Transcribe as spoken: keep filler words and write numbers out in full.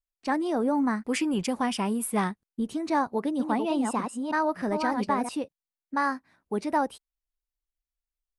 找你有用吗？不是，你这话啥意思啊？你听着，我跟你还原一下。妈，我渴了，找你爸去。妈，我知道题。